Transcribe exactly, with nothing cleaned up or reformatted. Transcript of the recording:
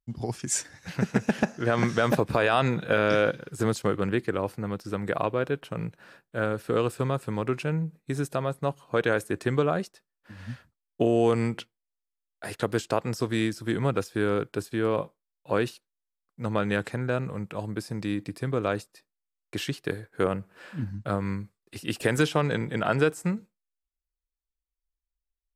Profis. wir, haben, wir haben vor ein paar Jahren, äh, sind wir uns schon mal über den Weg gelaufen, haben wir zusammen gearbeitet, schon äh, für eure Firma, für Modogen hieß es damals noch. Heute heißt ihr Timberleicht. Mhm. Und ich glaube, wir starten so wie, so wie immer, dass wir, dass wir euch nochmal näher kennenlernen und auch ein bisschen die, die Timberleicht-Geschichte hören. Mhm. Ähm, ich ich kenne sie schon in, in Ansätzen.